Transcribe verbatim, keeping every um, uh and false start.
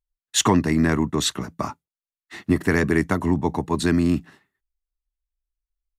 Z kontejneru do sklepa. Některé byly tak hluboko pod zemí,